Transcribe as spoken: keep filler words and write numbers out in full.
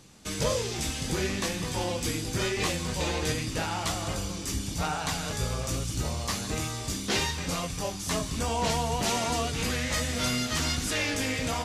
Waiting for me, waiting for me down by the Swanee. The folks up north will see me no